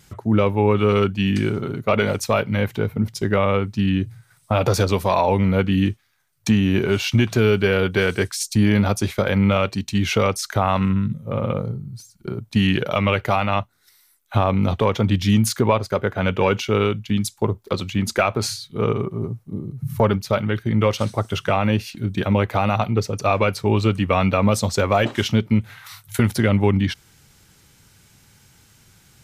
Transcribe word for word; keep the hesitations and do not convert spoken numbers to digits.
cooler wurde, die gerade in der zweiten Hälfte der fünfziger, die, man hat das ja so vor Augen, ne, die, die Schnitte der, der Textilien hat sich verändert, die T-Shirts kamen, äh, die Amerikaner haben nach Deutschland die Jeans gebracht. Es gab ja keine deutsche Jeans-Produkt, also Jeans gab es äh, vor dem Zweiten Weltkrieg in Deutschland praktisch gar nicht. Die Amerikaner hatten das als Arbeitshose, die waren damals noch sehr weit geschnitten. In den fünfzigern wurden die